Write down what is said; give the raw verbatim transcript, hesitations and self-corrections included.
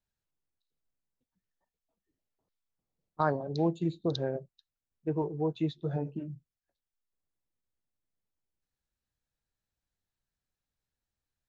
हाँ यार वो चीज तो है। देखो वो चीज तो है कि